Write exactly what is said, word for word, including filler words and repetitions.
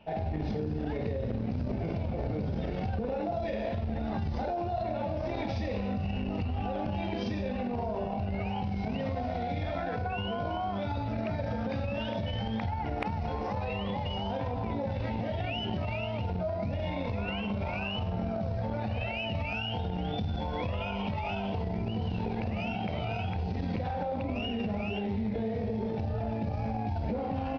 But I love it. I don't love it. I don't give a shit. I don't give a shit anymore. I mean, when you're here, you guys are fantastic. It's like, I don't feel any pain. No pain. You gotta move it on, baby.